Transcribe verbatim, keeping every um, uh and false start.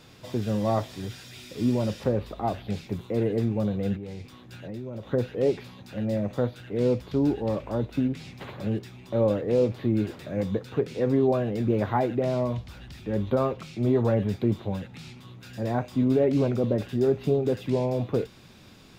and rosters. You want to press options to edit everyone in the N B A. And you want to press X and then press L two or R T and, or L T and put everyone in the N B A height down, their dunk, mid-range, and three-point. And after you do that, you want to go back to your team that you own, put